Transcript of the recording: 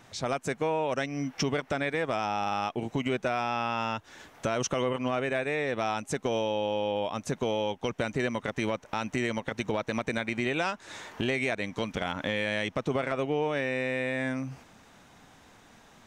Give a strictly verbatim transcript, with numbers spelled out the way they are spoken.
salatzeko orain txubertan ere Urkullu eta Euskal Gobernua bera ere antzeko kolpe antidemokratiko bat ematen ari direla legearen kontra. Aipatu beharra dugu